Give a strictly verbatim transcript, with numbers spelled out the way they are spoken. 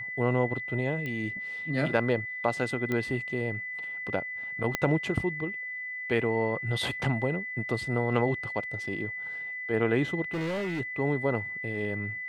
una nueva oportunidad y, y ¿Ya? también pasa eso que tú decís que, puta, me gusta mucho el fútbol, pero no soy tan bueno, entonces no, no me gusta jugar tan seguido. Pero le di su oportunidad y estuvo muy bueno. Em,